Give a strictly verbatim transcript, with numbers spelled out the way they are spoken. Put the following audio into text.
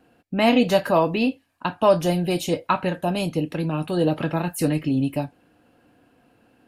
Mary Jacoby appoggia invece apertamente il primato della preparazione clinica.